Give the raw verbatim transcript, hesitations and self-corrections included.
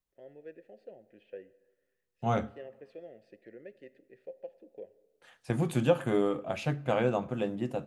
Un mauvais défenseur en plus, Shai. C'est ça Ouais. qui est impressionnant, c'est que le mec est, tout- est fort partout, quoi. C'est fou de se dire que à chaque période un peu de la N B A, t'as